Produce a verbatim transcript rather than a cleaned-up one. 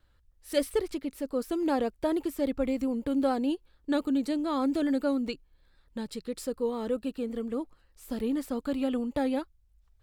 శస్త్రచికిత్స కోసం నా రక్తానికి సరిపడేది ఉంటుందా అని నాకు నిజంగా ఆందోళనగా ఉంది. నా చికిత్సకు ఆరోగ్య కేంద్రంలో సరైన సౌకర్యాలు ఉంటాయా?